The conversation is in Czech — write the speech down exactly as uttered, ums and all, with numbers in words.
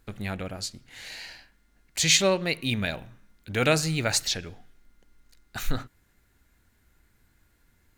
to kniha dorazí. Přišel mi e-mail. Dorazí ve středu.